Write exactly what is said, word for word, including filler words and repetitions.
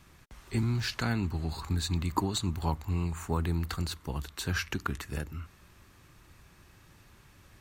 Im Steinbruch müssen die großen Brocken vor dem Transport zerstückelt werden.